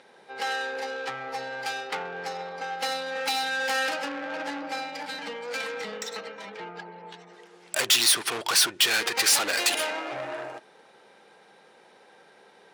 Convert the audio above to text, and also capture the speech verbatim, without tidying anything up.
أجلس فوق سجادة صلاتي